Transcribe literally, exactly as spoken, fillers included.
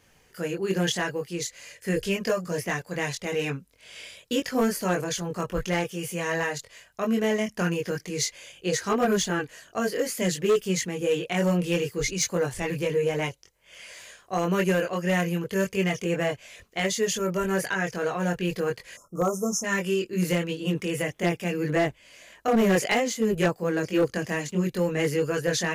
újdonságok is, főként a gazdálkodás terén. Itthon Szarvason kapott lelkészi állást, ami mellett tanított is, és hamarosan az összes Békés megyei evangélikus iskola felügyelője lett. A magyar agrárium történetébe elsősorban az általa alapított Gazdasági Üzemi Intézettel került be, amely az első gyakorlati oktatást nyújtó mezőgazdaság